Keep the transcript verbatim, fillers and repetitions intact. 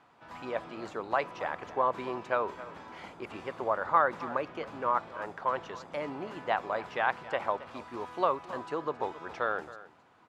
P F Ds or life jackets while being towed. If you hit the water hard, you might get knocked unconscious and need that life jacket to help keep you afloat until the boat returns.